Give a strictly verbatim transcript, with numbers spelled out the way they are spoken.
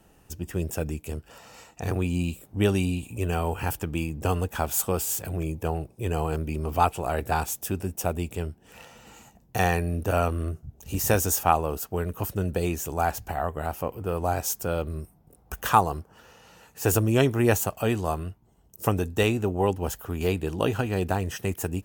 between tzaddikim. And we really, you know, have to be don l'kav schus, and we don't, you know, and be mevatel ardas to the tzaddikim. And um, he says as follows. We're in Kufnan Beis, the last paragraph, the last um, column. It says, from the day the world was created, there